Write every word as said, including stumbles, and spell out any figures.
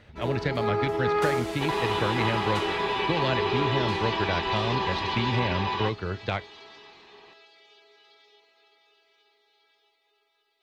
I want to tell you about my good friends Craig and Keith at Birmingham Broker. Go online at b ham broker dot com. That's b ham broker dot com.